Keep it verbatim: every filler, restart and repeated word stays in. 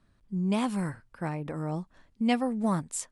"Never," cried Earl. "Never once.